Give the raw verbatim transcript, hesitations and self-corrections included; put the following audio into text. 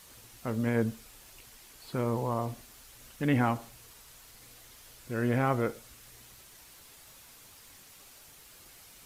I've made. So uh, anyhow, there you have it.